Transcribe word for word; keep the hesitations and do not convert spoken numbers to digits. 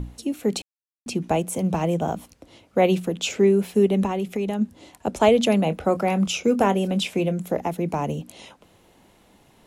Thank you for tuning to Bites in Body Love. Ready for true food and body freedom? Apply to join my program, True Body Image Freedom for Every Body.